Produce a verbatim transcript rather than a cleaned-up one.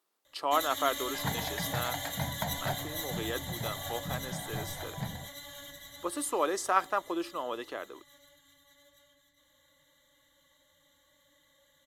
چهار نفر دورشون نشستن. من توی این موقعیت بودم، واقعا استرس داره. واسه سوالای سختم خودشون آماده کرده بود.